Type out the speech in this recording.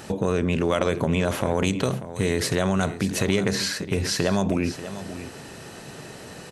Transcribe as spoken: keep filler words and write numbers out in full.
poco de mi lugar de comida favorito. Eh, se llama una pizzería que se, que se llama Bul